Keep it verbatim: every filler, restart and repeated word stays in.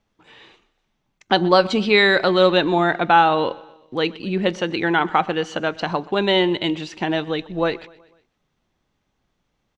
I'd love to hear a little bit more about, like, you had said that your nonprofit is set up to help women, and just kind of like what